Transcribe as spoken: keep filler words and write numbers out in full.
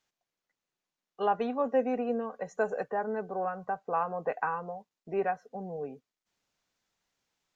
La vivo de virino estas eterne brulanta flamo de amo, diras unuj.